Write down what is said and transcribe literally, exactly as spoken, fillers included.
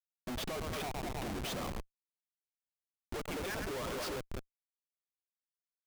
and start talking to yourself. What you had was